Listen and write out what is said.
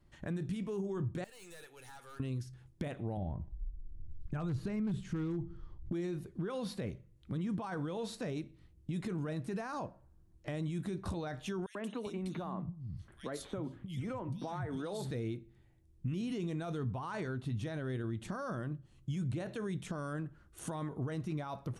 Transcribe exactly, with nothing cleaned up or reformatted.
And the people who were betting that it would have earnings bet wrong. Now, the same is true with real estate. When you buy real estate, you can rent it out and you could collect your rental income, right? So you don't buy real estate needing another buyer to generate a return. You get the return from renting out the